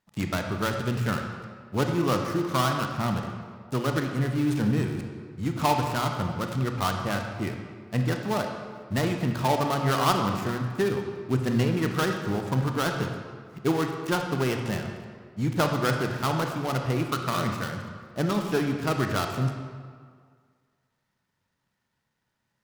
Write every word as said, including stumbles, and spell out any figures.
To you by Progressive Insurance. Whether you love true crime or comedy, celebrity interviews or news, you call the shots on what's in your podcast too. And guess what? Now you can call them on your auto insurance too, with the Name Your Price tool from Progressive. It works just the way it sounds. You tell Progressive how much you want to pay for car insurance, and they'll show you coverage options